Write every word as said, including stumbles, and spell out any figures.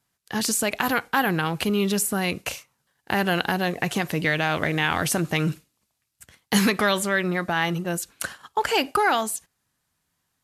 I was just like, I don't, I don't know. Can you just like, I don't, I don't, I can't figure it out right now or something. And the girls were nearby and he goes, okay, girls,